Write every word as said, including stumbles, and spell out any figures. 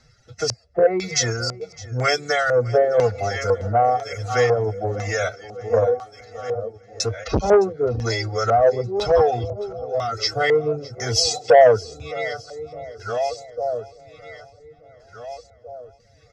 The stages, when they're available, they're not available yet. But supposedly, what I was told, training is starting.